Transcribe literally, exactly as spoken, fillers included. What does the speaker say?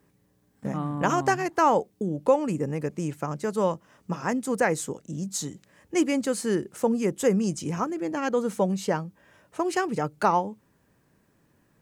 对，哦、然后大概到五公里的那个地方叫做马鞍驻在所遗址，那边就是枫叶最密集，然后那边大概都是枫香，枫香比较高。